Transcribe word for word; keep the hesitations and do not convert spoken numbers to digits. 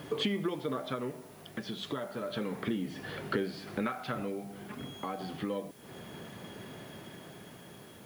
Two vlogs on that channel, and subscribe to that channel, please, because in that channel I just vlog